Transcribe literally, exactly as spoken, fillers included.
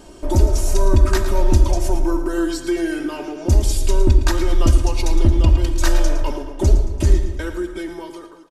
Go for a creek, I'm a call from Burberry's Den. I'm a monster with a nice watch on name, not Ben ten. I'm a go get everything, mother.